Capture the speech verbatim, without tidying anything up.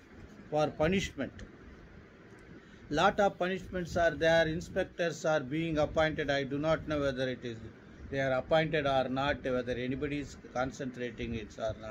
for punishment. Lot of punishments are there. Inspectors are being appointed. I do not know whether it is they are appointed or not, whether anybody is concentrating it or not.